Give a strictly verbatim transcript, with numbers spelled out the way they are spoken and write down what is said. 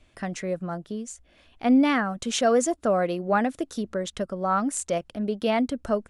Country of Monkeys. And now, to show his authority, one of the keepers took a long stick and began to poke